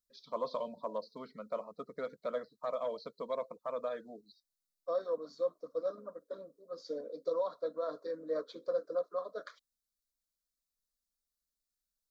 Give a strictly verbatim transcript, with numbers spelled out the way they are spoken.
تخلصه او ما خلصتوش، ما انت لو حطيته كده في التلاجة في الحر او سبته بره في الحر ده هيبوظ. ايوه بالظبط، فده اللي انا بتكلم فيه. بس انت لوحدك بقى هتعمل ايه؟ هتشيل تلات آلاف لوحدك؟